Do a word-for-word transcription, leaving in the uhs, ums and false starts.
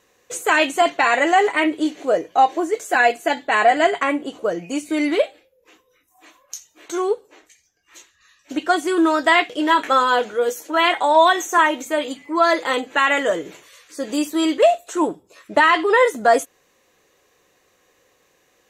Sides are parallel and equal. Opposite sides are parallel and equal. This will be true. Because you know that in a uh, square all sides are equal and parallel. So this will be true. Diagonals by